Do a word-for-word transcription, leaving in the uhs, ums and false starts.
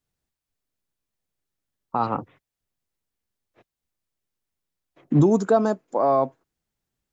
हाँ हाँ। दूध का मैं